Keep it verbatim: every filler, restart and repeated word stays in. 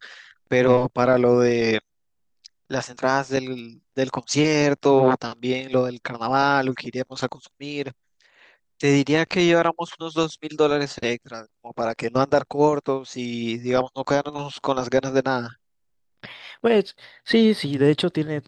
Pero para lo de las entradas del, del concierto, también lo del carnaval, lo que iríamos a consumir, te diría que lleváramos unos dos mil dólares extra, como para que no andar cortos y, digamos, no quedarnos con las ganas de nada. Pues sí, sí, de hecho tiene